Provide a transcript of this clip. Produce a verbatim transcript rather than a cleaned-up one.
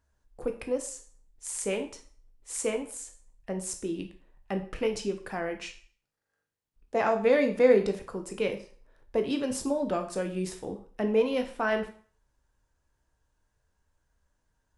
quickness, scent, sense, and speed, and plenty of courage. They are very, very difficult to get, but even small dogs are useful, and many a fine